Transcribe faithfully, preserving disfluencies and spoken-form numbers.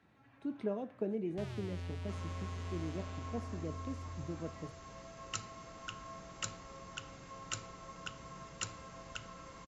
Toute l'Europe connaît les inclinations pacifiques et les vertus conciliatrices de votre esprit.